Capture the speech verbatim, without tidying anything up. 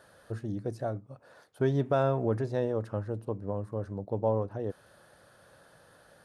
都是一个价格。所以一般我之前也有尝试做，比方说什么锅包肉，它也